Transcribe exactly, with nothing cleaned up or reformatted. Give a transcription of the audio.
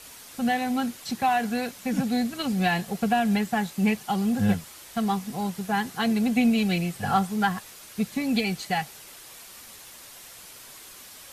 Pınar Hanım'ın çıkardığı sesi duydunuz mu yani? O kadar mesaj net alındı evet. ki tamam oldu, ben annemi dinleyeyim en iyisi. Evet. Aslında bütün gençler